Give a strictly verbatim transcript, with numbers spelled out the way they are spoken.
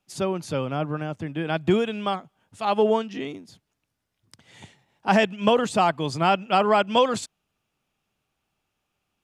so-and-so, and I'd run out there and do it. And I'd do it in my five oh one jeans. I had motorcycles, and I'd, I'd ride motorcycles.